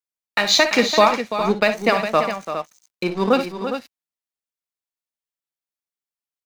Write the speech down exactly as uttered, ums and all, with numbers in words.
À chaque à fois, chaque fois, vous passez vous en force. En force. Et vous, vous, vous